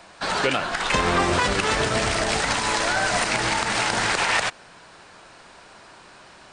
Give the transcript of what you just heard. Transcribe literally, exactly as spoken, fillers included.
Good night.